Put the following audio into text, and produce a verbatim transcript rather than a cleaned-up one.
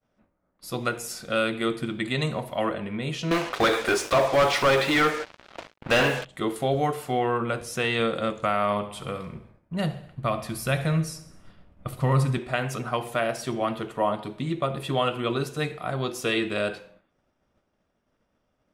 So let's uh, go to the beginning of our animation. Click the stopwatch right here. Then go forward for, let's say, uh, about um, yeah, about two seconds. Of course, it depends on how fast you want your drawing to be, but if you want it realistic, I would say that